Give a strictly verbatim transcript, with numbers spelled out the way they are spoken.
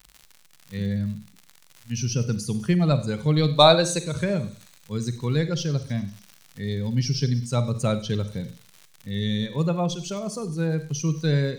מישהו שאתם סומכים עליו, זה יכול להיות בעל עסק אחר, או איזה קולגה שלכם, או מישהו שנמצא בצד שלכם. עוד דבר שאפשר לעשות זה פשוט